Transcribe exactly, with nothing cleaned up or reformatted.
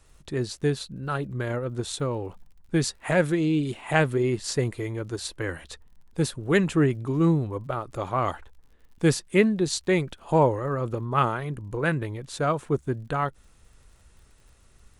'Tis this nightmare of the soul, this heavy, heavy sinking of the spirit, this wintry gloom about the heart, this indistinct horror of the mind blending itself with the dark